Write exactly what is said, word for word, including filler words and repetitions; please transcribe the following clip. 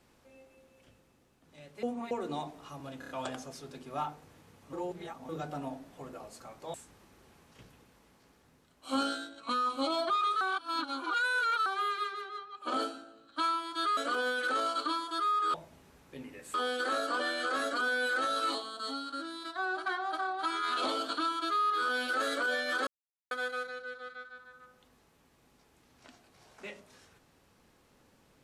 低音ホールのハーモニカを演奏するときはグローブやオル型のホルダーを使うと便利です。で